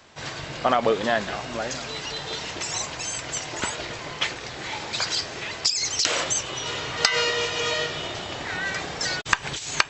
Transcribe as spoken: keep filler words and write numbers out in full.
Con nào bự nha, nhỏ không lấy đâu.